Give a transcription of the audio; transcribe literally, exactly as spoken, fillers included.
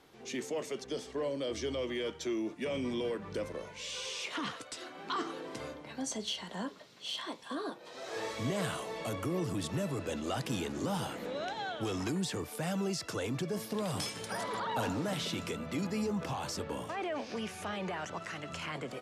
She forfeits the throne of Genovia to young Lord Devereux. Shut up! Grandma said shut up? Shut up. Now, a girl who's never been lucky in love will lose her family's claim to the throne unless she can do the impossible. Why don't we find out what kind of candidate